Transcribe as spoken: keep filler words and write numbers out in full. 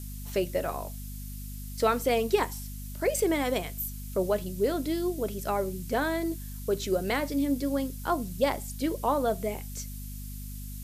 faith at all. So I'm saying, yes, praise him in advance for what he will do, what he's already done, what you imagine him doing. Oh yes, do all of that.